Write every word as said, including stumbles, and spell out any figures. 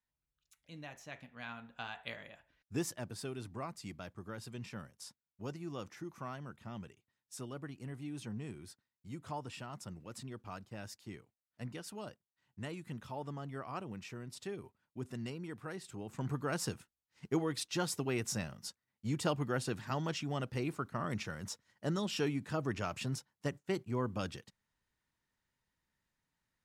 in that second round uh, area. This episode is brought to you by Progressive Insurance. Whether you love true crime or comedy, celebrity interviews or news, you call the shots on what's in your podcast queue. And guess what? Now you can call them on your auto insurance too with the Name Your Price tool from Progressive. It works just the way it sounds. You tell Progressive how much you want to pay for car insurance, and they'll show you coverage options that fit your budget.